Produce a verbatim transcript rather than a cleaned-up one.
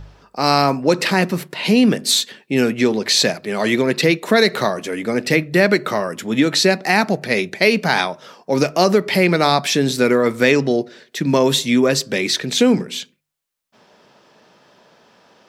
Um, what type of payments, you know, you'll accept. You know, are you going to take credit cards? Are you going to take debit cards? Will you accept Apple Pay, PayPal, or the other payment options that are available to most U S-based consumers?